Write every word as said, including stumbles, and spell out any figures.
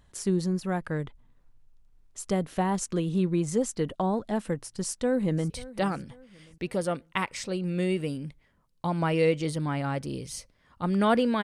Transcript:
Susan's record. Steadfastly he resisted all efforts to stir him into done, because I'm actually moving on my urges and my ideas. I'm not in my